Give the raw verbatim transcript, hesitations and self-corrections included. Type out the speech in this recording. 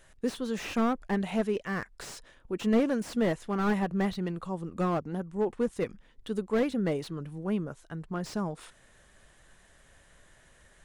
This was a sharp and heavy axe, which Nayland Smith, when I had met him in Covent Garden, had brought with him, to the great amazement of Weymouth and myself.